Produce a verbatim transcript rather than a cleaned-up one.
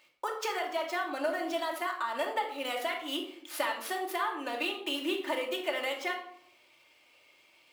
उच्च दर्जाच्या मनोरंजनाचा आनंद घेण्यासाठी सॅमसंगचा नवीन टीव्ही खरेदी करण्याच्या